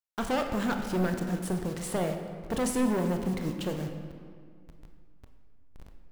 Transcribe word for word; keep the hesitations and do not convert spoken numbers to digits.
I thought perhaps you might have had something to say, but I see we are nothing to each other.